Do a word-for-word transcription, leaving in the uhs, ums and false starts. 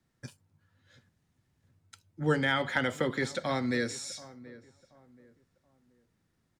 we're now kind of focused on this